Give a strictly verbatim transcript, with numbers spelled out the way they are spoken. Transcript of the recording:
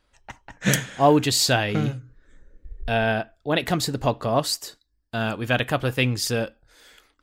I would just say, uh, when it comes to the podcast, uh, we've had a couple of things that